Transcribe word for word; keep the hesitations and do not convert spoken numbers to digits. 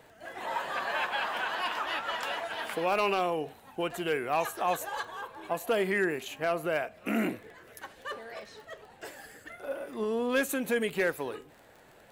So I don't know what to do. I'll I'll I'll stay here-ish. How's that? Here-ish. uh, listen to me carefully.